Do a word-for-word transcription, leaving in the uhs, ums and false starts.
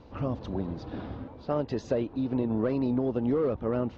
craft's wings. Scientists say even in rainy northern Europe, around